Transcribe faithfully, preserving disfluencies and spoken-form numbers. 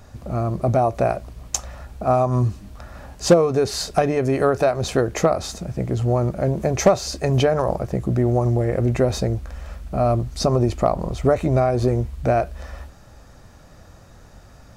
um, about that. Um, so this idea of the Earth atmospheric trust, I think, is one, and, and trusts in general, I think, would be one way of addressing um, some of these problems, recognizing that